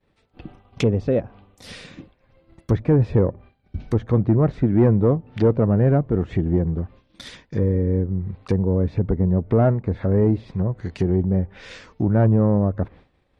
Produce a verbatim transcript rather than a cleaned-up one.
¿Qué desea? Pues ¿qué deseo? Pues continuar sirviendo de otra manera, pero sirviendo. Eh, tengo ese pequeño plan que sabéis, ¿no? Que quiero irme un año a